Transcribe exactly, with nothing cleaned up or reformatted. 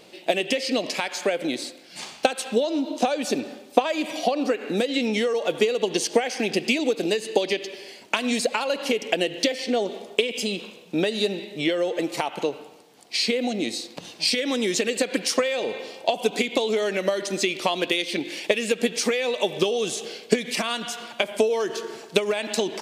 in additional tax revenues. That's one thousand five hundred million euro available discretionary to deal with in this budget, and you allocate an additional eighty million euro in capital. Shame on you. Shame on you. And it's a betrayal of the people who are in emergency accommodation. It is a betrayal of those who can't afford the rental